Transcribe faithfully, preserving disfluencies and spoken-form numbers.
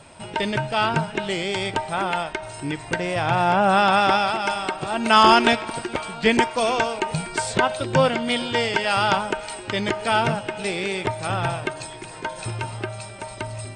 तिनका लेखा निपड़िया। नानक जिनको सतगुर मिलिया तिनका लेखा